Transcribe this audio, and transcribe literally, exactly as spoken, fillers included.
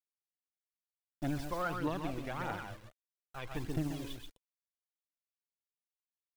And as far as loving God, I continue